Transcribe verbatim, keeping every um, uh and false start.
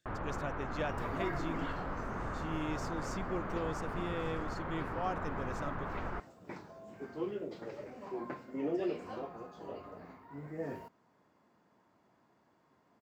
spre strategia de hedging și sunt sigur că o să fie un subiect foarte interesant pentru noi.